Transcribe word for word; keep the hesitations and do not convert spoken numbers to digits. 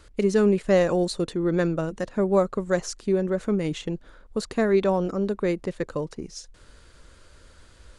It is only fair also to remember that her work of rescue and reformation was carried on under great difficulties.